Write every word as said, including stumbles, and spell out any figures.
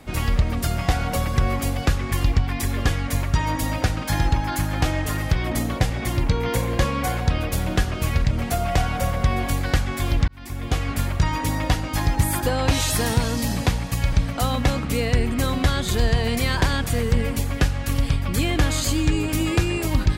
Stoisz sam, obok biegną marzenia, a ty nie masz sił